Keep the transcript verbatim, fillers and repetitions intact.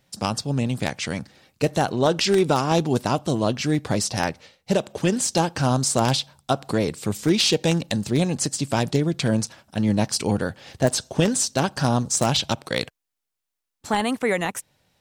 Responsible manufacturing. Get that luxury vibe without the luxury price tag. Hit up quince.com slash upgrade for free shipping and three sixty-five day returns on your next order. That's quince.com slash upgrade. Planning for your next...